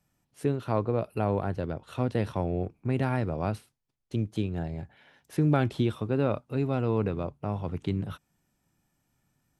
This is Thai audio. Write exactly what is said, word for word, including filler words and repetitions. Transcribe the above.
ซึ่งเขาก็แบบเราอาจจะแบบเข้าใจเขาไม่ได้แบบว่าจริงๆอะไรเงี้ยซึ่งบางทีเขาก็จะแบบเอ้ยวาโลเดี๋ยวแบบเราขอไปกิน